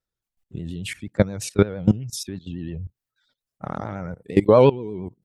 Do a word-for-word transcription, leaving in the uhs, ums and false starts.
E a gente fica nessa ânsia de ah, é igual